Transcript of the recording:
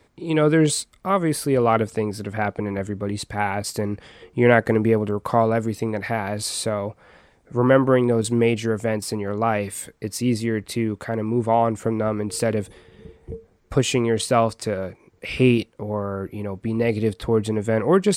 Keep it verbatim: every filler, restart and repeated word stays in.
You know, there's obviously a lot of things that have happened in everybody's past, and you're not going to be able to recall everything that has. So remembering those major events in your life, it's easier to kind of move on from them instead of pushing yourself to hate or, you know, be negative towards an event or just